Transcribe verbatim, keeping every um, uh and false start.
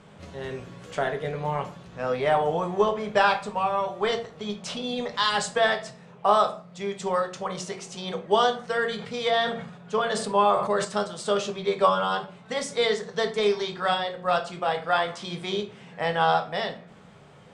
and try it again tomorrow. Hell yeah. Well, we will be back tomorrow with the team aspect of Dew Tour twenty sixteen, one thirty p m Join us tomorrow. Of course, tons of social media going on. This is The Daily Grind, brought to you by Grind T V. And, uh, man,